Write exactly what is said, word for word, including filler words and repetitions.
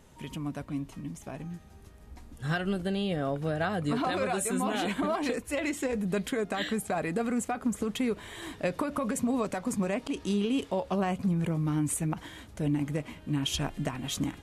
pričamo o tako intimnim stvarima. Naravno da nije, ovo je radio, ovo treba radio, da se zna. Može, može, cijeli svet da čuje takve stvari. Dobro, u svakom slučaju, ko je koga smo uveo, tako smo rekli, ili o letnjim romansama. To je negde naša današnja